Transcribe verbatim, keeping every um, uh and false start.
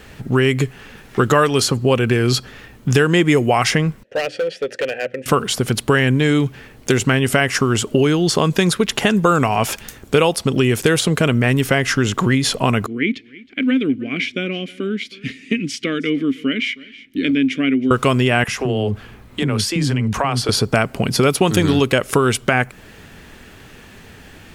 rig, regardless of what it is, there may be a washing process that's going to happen first. If it's brand new, there's manufacturer's oils on things which can burn off, but ultimately, if there's some kind of manufacturer's grease on a grate, I'd rather wash that off first and start over fresh, yeah. and then try to work on the actual, you know, seasoning process at that point. So that's one thing mm-hmm. to look at first. Back